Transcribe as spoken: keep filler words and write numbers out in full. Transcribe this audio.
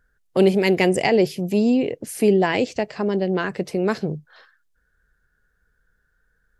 Und ich meine, ganz ehrlich, wie viel leichter kann man denn Marketing machen?